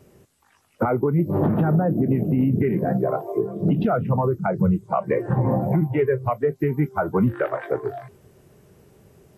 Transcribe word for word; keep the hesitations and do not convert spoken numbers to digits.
Kalgonit mükemmel temizliği yeniden yarattı. İki aşamalı Kalgonit tablet. Türkiye'de tablet devri Kalgonit'le başladı.